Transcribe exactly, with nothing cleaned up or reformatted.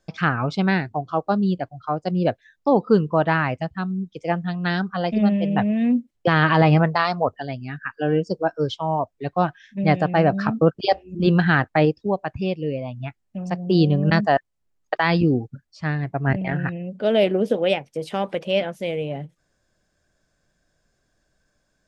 ขาวใช่ไหมของเขาก็มีแต่ของเขาจะมีแบบโตขึ้นก็ได้จะทำกิจกรรมทางน้ำอะไรอืที่มันเป็นแบบมกีฬาอะไรเงี้ยมันได้หมดอะไรเงี้ยค่ะเรารู้สึกว่าเออชอบแล้วก็อือยากจะไปแบบขับรถมเลียบริมหาดไปทั่วประเทศเลยอะไรเงี้ยอืสักปีหนึ่งน่าจะมจะได้อยู่ใช่ประมาอืมณเนี้ยค่ะก็เลยรู้สึกว่าอยากจะชอบประเทศออสเตรเลีย